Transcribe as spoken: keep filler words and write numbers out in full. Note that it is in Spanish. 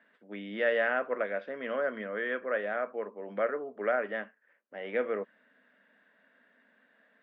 Fui allá por la casa de mi novia, mi novia vive por allá, por, por un barrio popular ya. Marica, pero